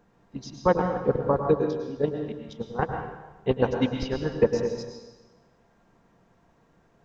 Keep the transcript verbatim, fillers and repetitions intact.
Participa la mayor parte de su vida institucional en las divisiones de ascenso.